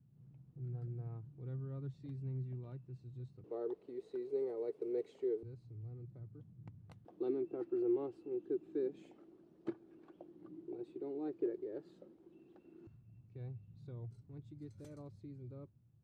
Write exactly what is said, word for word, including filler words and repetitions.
And then uh, whatever other seasonings you like. This is just a barbecue seasoning. I like the mixture of this and lemon pepper. Lemon pepper's a must when you cook fish. Unless you don't like it, I guess. Okay, so once you get that all seasoned up,